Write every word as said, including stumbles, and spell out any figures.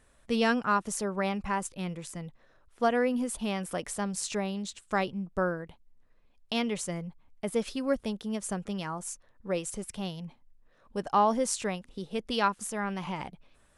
The young officer ran past Anderson, fluttering his hands like some strange, frightened bird. Anderson, as if he were thinking of something else, raised his cane. With all his strength he hit the officer on the head.